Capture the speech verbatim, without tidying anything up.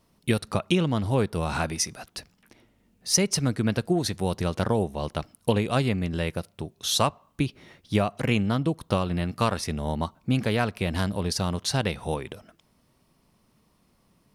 jotka ilman hoitoa hävisivät. seitsemänkymmentäkuusivuotiaalta rouvalta oli aiemmin leikattu sappi ja rinnan duktaalinen karsinooma, minkä jälkeen hän oli saanut sädehoidon.